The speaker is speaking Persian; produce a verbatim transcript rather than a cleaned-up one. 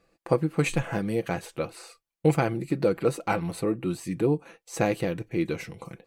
پاپی پشت همه قتلاست. اون فهمیده که داگلاس الماسا رو دزدیده و سعی کرده پیداشون کنه.